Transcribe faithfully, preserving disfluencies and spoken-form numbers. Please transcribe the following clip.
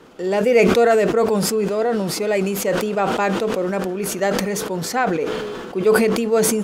La directora de Proconsumidor anunció la iniciativa Pacto por una Publicidad Responsable, cuyo objetivo es